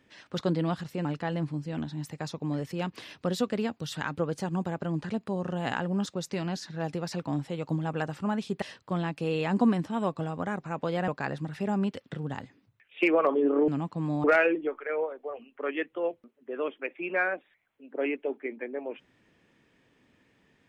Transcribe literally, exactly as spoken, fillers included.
pues continúa ejerciendo alcalde en funciones, en este caso, como decía. Por eso quería pues aprovechar, ¿no?, para preguntarle por eh, algunas cuestiones relativas al concello, como la plataforma digital con la que han comenzado a colaborar para apoyar a locales. Me refiero a Meet Rural. Sí, bueno, Meet Rural, ¿no? Como... Rural, yo creo, bueno, un proyecto de dos vecinas, un proyecto que entendemos